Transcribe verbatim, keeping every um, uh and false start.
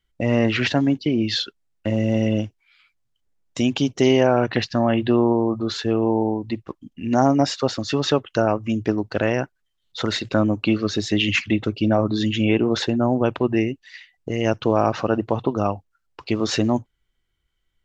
É justamente isso. É, tem que ter a questão aí do, do seu. De- na, na situação, se você optar vir pelo CREA, solicitando que você seja inscrito aqui na Ordem dos Engenheiros, você não vai poder é, atuar fora de Portugal, porque você não